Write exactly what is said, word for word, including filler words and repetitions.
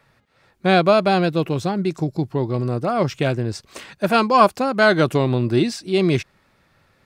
Merhaba, ben Vedat Ozan. Bir koku programına daha hoş geldiniz. Efendim bu hafta Belgrad Ormanı'ndayız. Yemyeşil